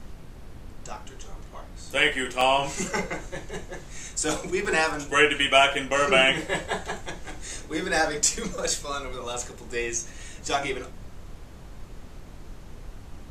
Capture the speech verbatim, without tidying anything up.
Doctor John Parks. Thank you, Tom. So we've been having... It's great to be back in Burbank. We've been having too much fun over the last couple of days. John gave an